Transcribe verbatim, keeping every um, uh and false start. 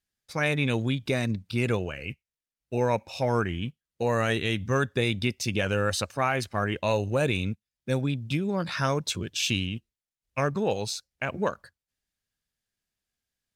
planning a weekend getaway or a party or a, a birthday get together, a surprise party, a wedding, then we do learn how to achieve our goals at work.